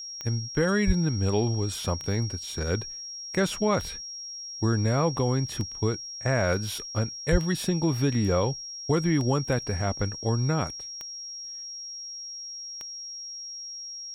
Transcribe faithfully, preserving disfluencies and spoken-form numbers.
and buried in the middle was something that said, guess what? We're now going to put ads on every single video, whether you want that to happen or not.